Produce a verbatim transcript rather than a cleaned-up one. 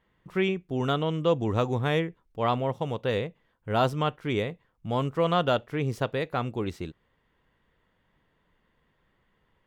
শ্ৰী পূৰ্ণানন্দ বুঢ়াগোহাঁইৰ পৰামৰ্শ মতে ৰাজমাতৃয়ে মন্ত্ৰণা দাতৃ হিচাপে কাম কৰিছিল।